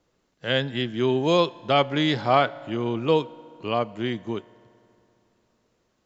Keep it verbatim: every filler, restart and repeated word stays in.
And if you work doubly hard, you look doubly good.